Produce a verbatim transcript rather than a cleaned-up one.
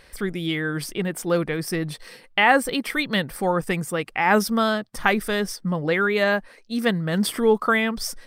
through the years in its low dosage as a treatment for things like asthma, typhus, malaria, even menstrual cramps.